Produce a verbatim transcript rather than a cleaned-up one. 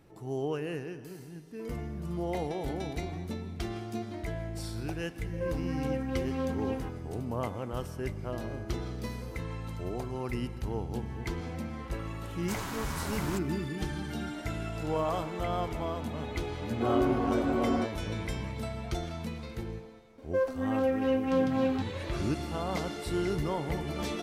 声でも連れて行けと止まらせたほろりと一粒わがままな他に二つの